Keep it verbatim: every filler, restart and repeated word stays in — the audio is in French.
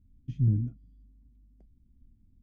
originelle